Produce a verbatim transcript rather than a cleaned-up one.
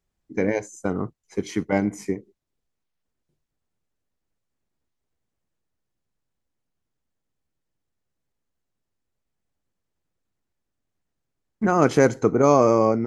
interessano, se ci pensi. No, certo, però